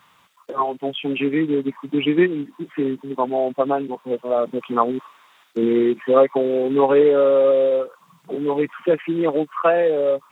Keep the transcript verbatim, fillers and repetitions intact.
en tension de G V, de, de foot de G V. Du coup, c'est, c'est vraiment pas mal dans, dans, la, dans la route. Et c'est vrai qu'on aurait, euh, on aurait tout à finir au frais. Euh,